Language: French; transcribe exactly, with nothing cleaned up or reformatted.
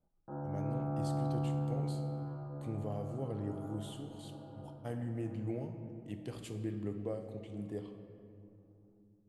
Maintenant, est-ce que toi tu penses qu'on va avoir les ressources pour allumer de loin et perturber le bloc bas contre l'Inter?